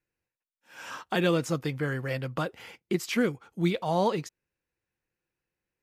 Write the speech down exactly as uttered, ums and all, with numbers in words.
I know that's something very random, but it's true. We all ex-